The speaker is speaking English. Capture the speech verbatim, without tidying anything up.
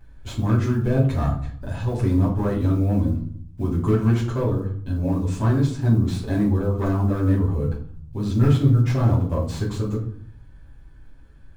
Marjorie Badcock, a healthy and upright young woman with a good rich color and one of the finest hen roosts anywhere around our neighborhood, was nursing her child about six of the